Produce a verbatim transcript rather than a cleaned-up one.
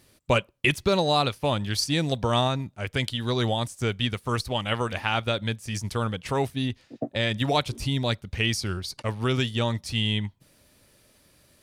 But it's been a lot of fun. You're seeing LeBron. I think he really wants to be the first one ever to have that midseason tournament trophy. And you watch a team like the Pacers, a really young team,